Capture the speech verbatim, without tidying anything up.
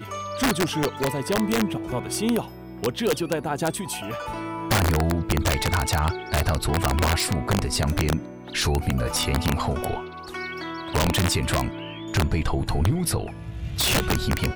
这就是我在江边找到的新药，我这就带大家去取。大牛便带着大家来到昨晚挖树根的江边，说明了前因后果。王真见状，准备偷偷溜走，却被一面